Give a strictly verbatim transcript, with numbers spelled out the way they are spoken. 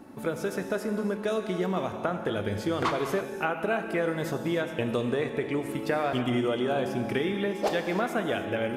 Los franceses está haciendo un mercado que llama bastante la atención. Al parecer, atrás quedaron esos días en donde este club fichaba individualidades increíbles, ya que más allá de haber